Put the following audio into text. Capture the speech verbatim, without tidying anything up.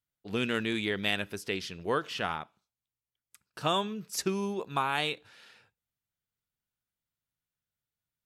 Lunar New Year Manifestation Workshop, come to my